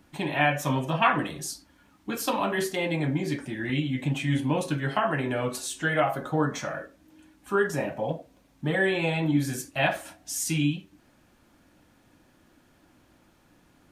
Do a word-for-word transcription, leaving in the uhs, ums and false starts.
You can add some of the harmonies. With some understanding of music theory, you can choose most of your harmony notes straight off a chord chart. For example, Marianne uses F, C,